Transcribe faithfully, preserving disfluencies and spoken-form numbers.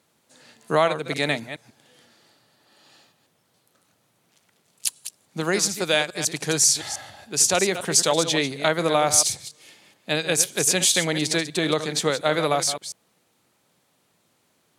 right at the beginning. The reason for that is because the study of Christology over the last, and it's, it's interesting when you do, do look into it, over the last